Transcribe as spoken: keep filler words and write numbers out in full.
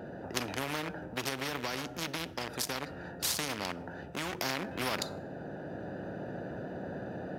in human behavior by E D officer Simon. You and yours.